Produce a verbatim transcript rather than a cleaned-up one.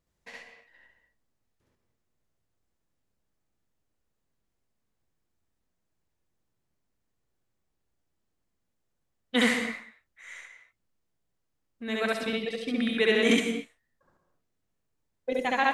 Um negócio meio Justin Bieber ali.